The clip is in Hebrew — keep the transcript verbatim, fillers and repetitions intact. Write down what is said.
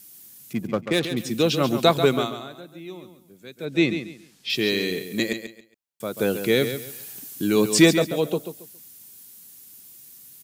תתבקש מצידו של המבוטח במעמד הדיון, בבית הדין, שנאפת ההרכב, להוציא את הפרוטוקול.